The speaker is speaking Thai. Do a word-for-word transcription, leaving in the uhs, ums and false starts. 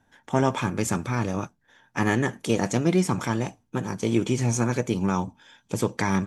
พอเราผ่านไปสัมภาษณ์แล้วอะอันนั้นอะเกรดอาจจะไม่ได้สำคัญแล้วมันอาจจะอยู่ที่ทัศนคติของเราประสบการณ์